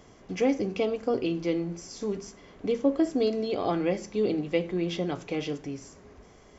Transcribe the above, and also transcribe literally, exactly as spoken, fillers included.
Dressed in chemical agent suits they focus mainly on rescue and evacuation of casualties